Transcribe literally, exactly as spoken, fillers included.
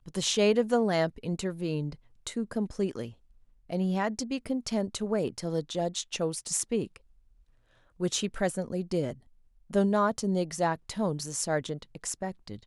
But the shade of the lamp intervened too completely, and he had to be content to wait till the judge chose to speak, which he presently did, though not in the exact tones the sergeant expected.